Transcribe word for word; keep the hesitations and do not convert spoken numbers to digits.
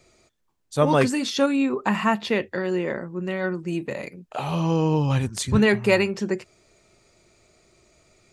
So I'm well, like, because they show you a hatchet earlier when they're leaving. Oh, I didn't see when that they're part. Getting to the.